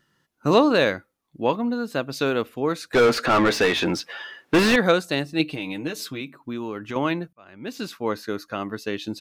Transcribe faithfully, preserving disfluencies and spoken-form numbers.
Hello there. Welcome to this episode of Force Ghost Conversations. This is your host, Anthony King, and this week we were joined by Missus Force Ghost Conversations,